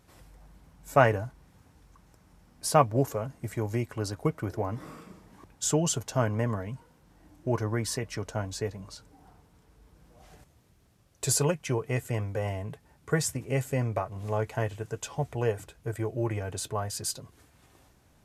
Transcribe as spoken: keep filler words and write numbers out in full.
fader, subwoofer if your vehicle is equipped with one, source of tone memory, or to reset your tone settings. To select your F M band, press the F M button located at the top left of your audio display system.